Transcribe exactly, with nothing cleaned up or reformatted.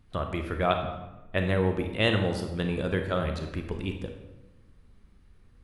not be forgotten, and there will be animals of many other kinds if people eat them.